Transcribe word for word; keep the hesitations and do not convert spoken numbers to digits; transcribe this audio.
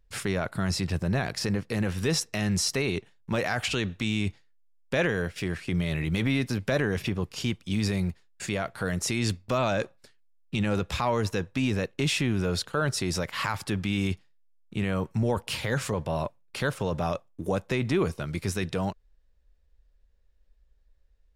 fiat currency to the next. And if and if this end state might actually be better for humanity, maybe it's better if people keep using fiat currencies, but you know, the powers that be that issue those currencies like have to be, you know, more careful about careful about what they do with them, because they don't